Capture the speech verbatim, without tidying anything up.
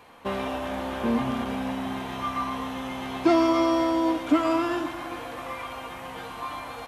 Don't cry.